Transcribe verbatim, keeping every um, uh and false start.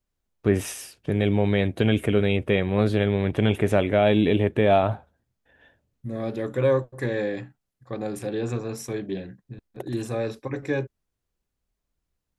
Pues en el momento en el que lo necesitemos, en el momento en el que salga el, el G T A. No, yo creo que con el Series S estoy bien. ¿Y sabes por qué?